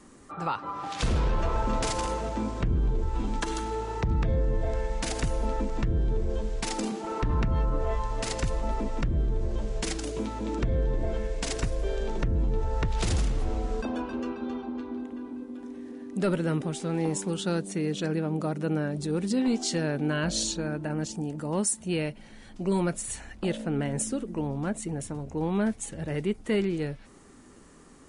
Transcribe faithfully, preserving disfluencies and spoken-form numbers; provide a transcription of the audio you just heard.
Dva. Dobar dan, poštovani slušalci, želim vam Gordana Đurđević. Naš današnji gost je glumac Irfan Mensur, glumac i ne samo glumac, reditelj,